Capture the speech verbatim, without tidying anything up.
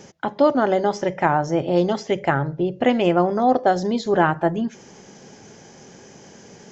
Attorno alle nostre case e ai nostri campi premeva un'orda smisurata d'infermi